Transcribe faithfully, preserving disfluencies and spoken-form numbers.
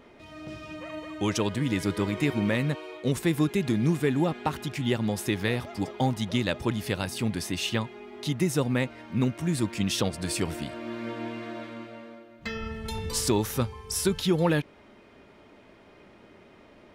Aujourd'hui, les autorités roumaines ont fait voter de nouvelles lois particulièrement sévères pour endiguer la prolifération de ces chiens qui désormais n'ont plus aucune chance de survie. Sauf ceux qui auront la